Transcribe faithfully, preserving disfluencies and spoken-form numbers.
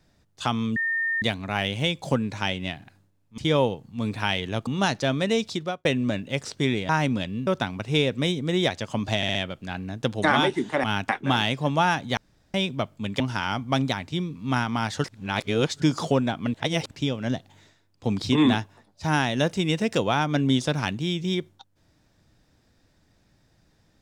ทำอย่างไรให้คนไทยเนี่ยเที่ยวเมืองไทยแล้วผมอาจจะไม่ได้คิดว่าเป็นเหมือน experience ได้เหมือนเที่ยวต่างประเทศไม่ไม่ได้อยากจะ compare แบบนั้นนะแต่ผมว่ามาหมายความว่าอยากให้แบบเหมือนกังหาบางอย่างที่มามาชดนาเยอะคือคนอ่ะมันอยากเที่ยวนั่นแหละผมคิดนะใช่แล้วทีนี้ถ้าเกิดว่ามันมีสถานที่ที่